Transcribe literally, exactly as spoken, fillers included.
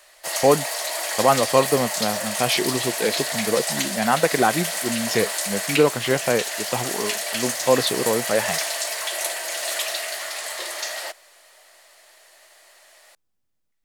أطفال، طبعًا الأطفال دول ما ما ما ينفعش يقولوا صوت صوتهم دلوقتي، يعني عندك العبيد والنساء، الاتنين دول ما كانش ينفع يفتحوا بُق كلّهم خالص ويقولوا رأيهم في أي حاجة.